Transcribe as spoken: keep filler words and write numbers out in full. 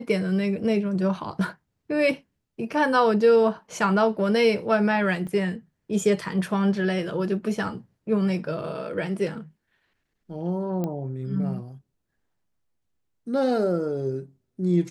点的那个那种就好了，因为一看到我就想到国内外卖软件一些弹窗之类的，我就不想用那个软件了。哦，明白嗯。了。那你